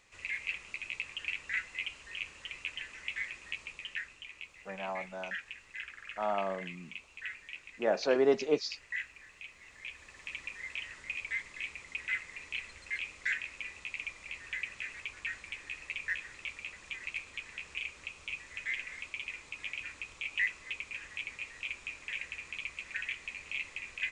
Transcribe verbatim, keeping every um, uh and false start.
every now and then. Um, yeah, so I mean, it's it's.